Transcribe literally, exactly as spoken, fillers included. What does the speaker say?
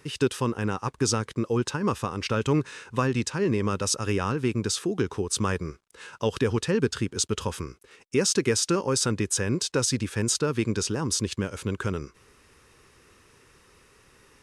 berichtet von einer abgesagten Oldtimer-Veranstaltung, weil die Teilnehmer das Areal wegen des Vogelkots meiden. Auch der Hotelbetrieb ist betroffen. Erste Gäste äußern dezent, dass sie die Fenster wegen des Lärms nicht mehr öffnen können.